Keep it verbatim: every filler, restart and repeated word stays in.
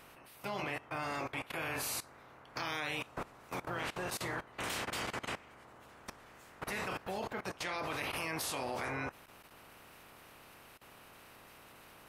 film it um, because I, grab this here, did the bulk of the job with a handsaw, and